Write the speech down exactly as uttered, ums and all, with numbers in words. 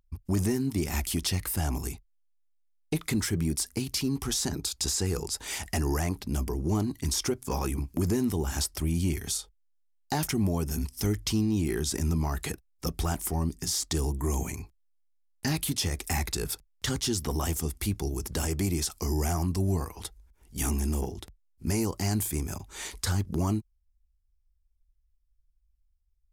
within the Accu-Chek family. It contributes eighteen percent to sales and ranked number one in strip volume within the last three years. After more than thirteen years in the market, the platform is still growing. Accu-Chek Active touches the life of people with diabetes around the world, young and old, male and female, type one